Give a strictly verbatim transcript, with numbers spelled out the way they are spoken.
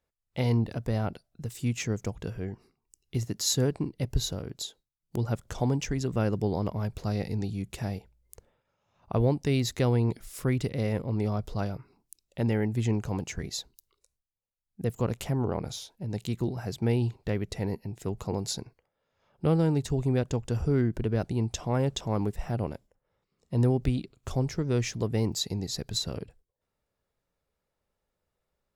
and about the future of Doctor Who is that certain episodes will have commentaries available on iPlayer in the U K. I want these going free to air on the iPlayer, and they're Envision commentaries. They've got a camera on us, and the giggle has me, David Tennant, and Phil Collinson, not only talking about Doctor Who, but about the entire time we've had on it. And there will be controversial events in this episode.